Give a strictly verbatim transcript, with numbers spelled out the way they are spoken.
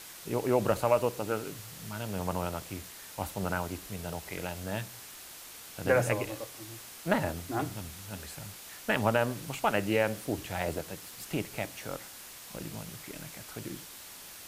jobbra szavazott, az már nem nagyon van olyan, aki azt mondaná, hogy itt minden oké okay lenne. De ez eg... nem, nem, nem, nem hiszem. Nem, hanem most van egy ilyen furcsa helyzet, egy state capture, hogy mondjuk ilyeneket, hogy